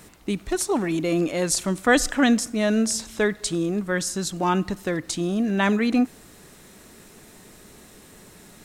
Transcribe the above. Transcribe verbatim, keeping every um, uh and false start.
The epistle reading is from First Corinthians thirteen, verses one to thirteen, and I'm reading